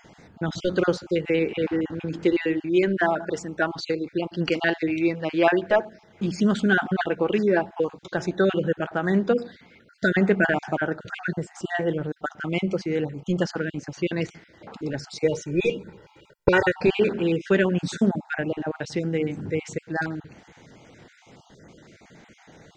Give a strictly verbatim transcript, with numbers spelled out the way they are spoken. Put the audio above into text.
Nosotros desde el Ministerio de Vivienda presentamos el Plan Quinquenal de Vivienda y Hábitat. Hicimos una, una recorrida por casi todos los departamentos, justamente para, para recoger las necesidades de los departamentos y de las distintas organizaciones de la sociedad civil, para que eh, fuera un insumo para la elaboración de, de ese plan